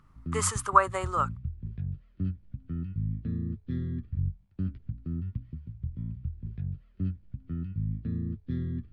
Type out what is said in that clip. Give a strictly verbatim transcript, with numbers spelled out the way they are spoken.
This is the way they look.